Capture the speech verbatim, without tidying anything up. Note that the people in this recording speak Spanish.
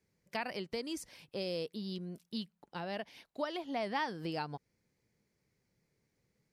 el tenis eh, y, y, a ver, ¿cuál es la edad, digamos?